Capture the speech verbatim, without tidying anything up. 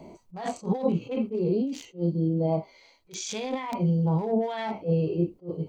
بس هو بيحب يعيش في الشارع اللي هو